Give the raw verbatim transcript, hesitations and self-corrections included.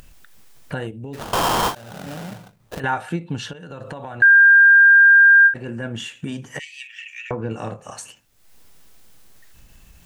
طيب بص، العفريت مش هيقدر طبعا. الراجل ده مش بإيد أي من وجه الأرض أصلا.